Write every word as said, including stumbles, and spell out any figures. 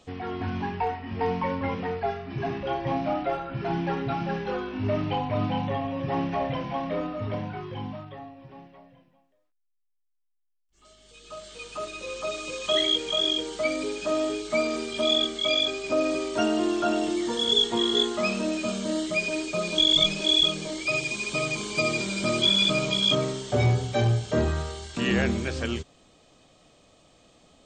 ¿Quién es el